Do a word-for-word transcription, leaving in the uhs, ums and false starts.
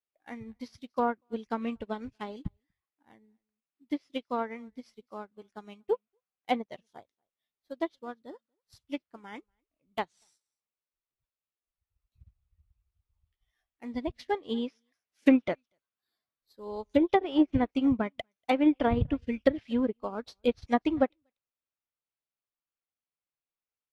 and this record will come into one file, and this record and this record will come into another file. So that's what the split command does. And the next one is filter. So filter is nothing but, I will try to filter few records. It's nothing but